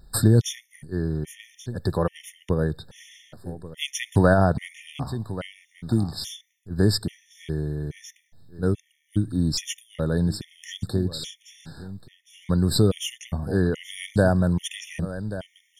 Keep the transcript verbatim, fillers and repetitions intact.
flere øh, at det godt er forberedt. En ting kunne være, at en ting kunne være en del væske øh, med ud i eller inde i sin cage. Men nu sidder øh, der man noget andet der